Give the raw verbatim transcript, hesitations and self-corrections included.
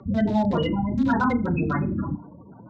ยังงงหมดเลยทำไมที่มันต้องเป็นคนดีมาที่ทำ